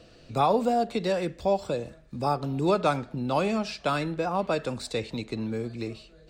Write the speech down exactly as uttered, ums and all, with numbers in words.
Bauwerke der Epoche waren nur dank neuer Steinbearbeitungstechniken möglich.